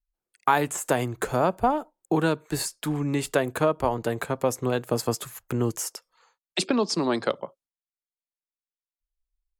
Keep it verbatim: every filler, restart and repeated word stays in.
Als dein Körper oder bist du nicht dein Körper und dein Körper ist nur etwas, was du f benutzt? Ich benutze nur meinen Körper.